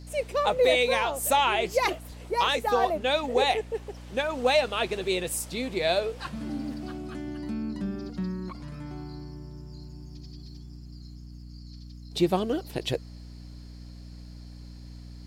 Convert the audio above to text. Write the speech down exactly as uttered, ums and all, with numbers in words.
of being well. outside. Yes, yes, I darling. thought, no way, no way am I going to be in a studio. Giovanna Fletcher.